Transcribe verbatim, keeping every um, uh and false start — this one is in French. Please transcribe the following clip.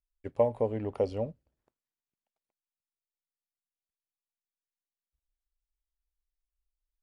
J'ai pas encore eu l'occasion.